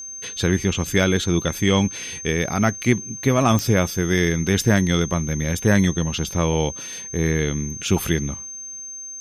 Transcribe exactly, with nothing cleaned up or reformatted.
servicios sociales, educación. Eh, Ana, ¿qué, qué balance hace de, de este año de pandemia, este año que hemos estado eh, sufriendo?